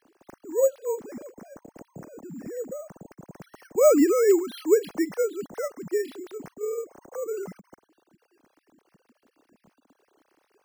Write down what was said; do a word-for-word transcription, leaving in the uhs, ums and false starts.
Well, you know, you would switch because of complications of uh, other